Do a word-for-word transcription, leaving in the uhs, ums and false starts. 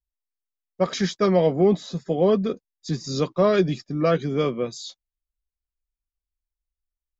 Taqcict tameɣbunt teffeɣ-d seg tzeqqa ideg tella akked baba-s.